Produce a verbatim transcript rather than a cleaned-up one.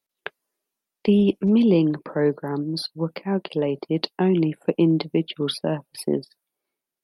The milling programs were calculated only for individual surfaces.